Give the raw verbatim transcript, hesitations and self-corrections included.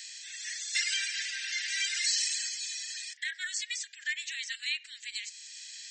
Dar părăsimi suportanii Joyce-ului confederii.